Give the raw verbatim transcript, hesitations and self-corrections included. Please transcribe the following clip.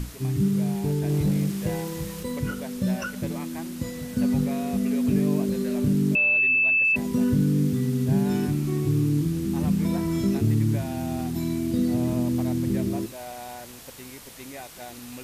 Teman juga saat ini sedang bertugas dan kita doakan semoga beliau-beliau ada dalam uh, lindungan kesehatan. Dan alhamdulillah nanti juga uh, para pejabat dan petinggi-petinggi akan